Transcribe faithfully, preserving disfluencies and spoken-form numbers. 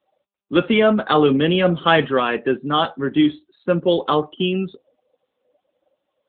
Lithium aluminium hydride does not reduce simple alkenes